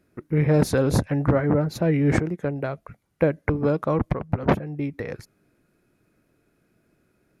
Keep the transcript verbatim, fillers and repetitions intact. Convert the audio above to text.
Rehearsals and dry runs are usually conducted to work out problems and details.